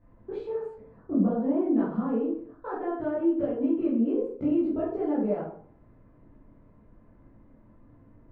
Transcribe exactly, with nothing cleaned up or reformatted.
وہ شخص بغیر نہائے اداکاری کرنے کے لیے اسٹیج پر چلا گیا۔